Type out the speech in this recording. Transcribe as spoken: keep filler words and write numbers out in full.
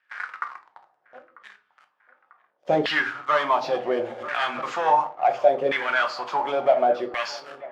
Thank you very much, Edwin. Um, before I thank anyone else, I'll talk a little about Magic Bus.